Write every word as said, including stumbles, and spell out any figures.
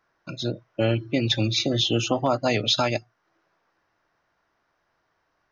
打字而变成现实说话带有沙哑。